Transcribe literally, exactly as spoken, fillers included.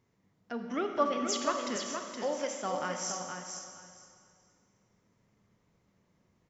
A group of instructors oversaw us.